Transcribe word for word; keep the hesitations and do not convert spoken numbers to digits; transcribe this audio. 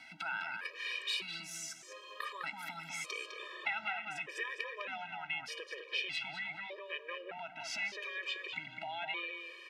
back. She's quite feisty. Ella is exactly what Eleanor needs to be. She's regal and noble, at the same time she can be body